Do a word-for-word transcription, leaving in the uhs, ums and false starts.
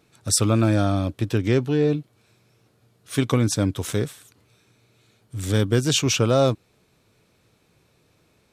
הסולן היה פיטר גבריאל, פיל קולינס היה מתופף, ובאיזשהו שלב